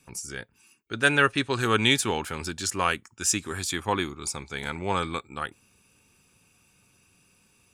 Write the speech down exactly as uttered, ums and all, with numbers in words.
is it. But then there are people who are new to old films that just like The Secret History of Hollywood or something and want to like